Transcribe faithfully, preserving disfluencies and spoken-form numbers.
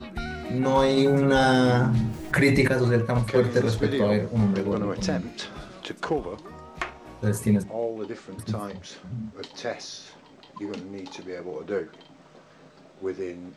no hay una crítica social tan fuerte respecto a ver un hombre gordo. Entonces tienes all the different types of tests you're going to need to be able to do within